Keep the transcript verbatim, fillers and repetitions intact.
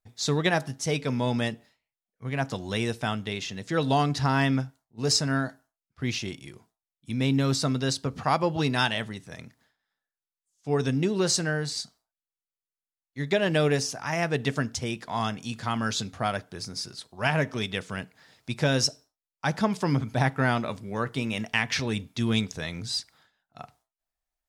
So we're going to have to take a moment. We're going to have to lay the foundation. If you're a long-time listener, appreciate you. You may know some of this, but probably not everything. For the new listeners, you're going to notice I have a different take on e-commerce and product businesses, radically different, because I come from a background of working and actually doing things. Uh,